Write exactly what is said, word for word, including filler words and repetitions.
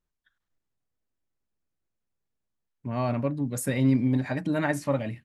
ما هو انا برضو، بس يعني من الحاجات اللي انا عايز اتفرج عليها.